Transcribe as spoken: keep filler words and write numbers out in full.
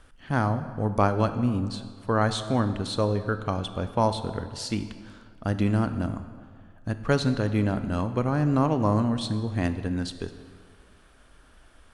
How, or by what means, for I scorn to sully her cause by falsehood or deceit, I do not know. At present I do not know, but I am not alone or single-handed in this business.